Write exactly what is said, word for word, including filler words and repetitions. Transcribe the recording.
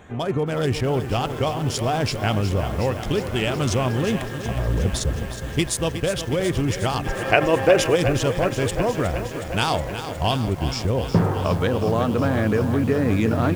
Michael Mary Show dot com slash Amazon or click the Amazon link on our website. It's the best way to shop and the best way to support this program. Now, on with the show. Available on demand every day in